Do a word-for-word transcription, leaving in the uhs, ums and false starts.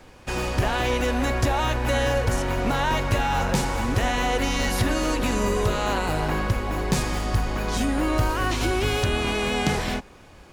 Light in the darkness, my God, that is who you are. You are here.